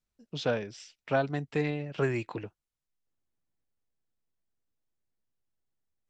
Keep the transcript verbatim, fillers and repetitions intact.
O sea, es realmente ridículo.